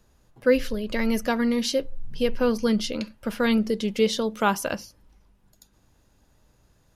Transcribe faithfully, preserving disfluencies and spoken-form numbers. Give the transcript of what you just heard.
Briefly, during his governorship, he opposed lynching, preferring the judicial process.